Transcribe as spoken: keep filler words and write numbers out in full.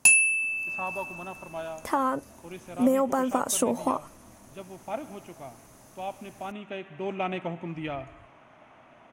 他没有办法说话。